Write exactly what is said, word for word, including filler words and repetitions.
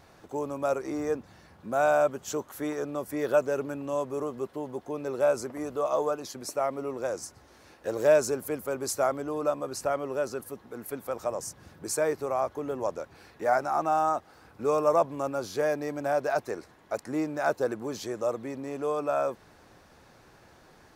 بكونوا مرئيين، ما بتشك فيه انه في غدر منه، بكون الغاز بايده. اول شيء بيستعملوا الغاز، الغاز الفلفل بيستعملوه، لما بيستعملوا الغاز الفلفل خلص بيسيطروا على كل الوضع. يعني انا لولا ربنا نجاني من هذا قتل، قتليني قتل بوجهي ضاربيني، لولا